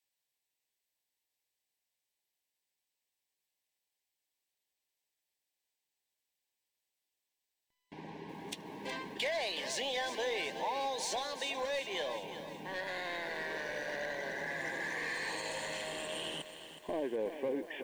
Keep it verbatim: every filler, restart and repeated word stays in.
K Z M B All Zombie Radio. Hi there, folks.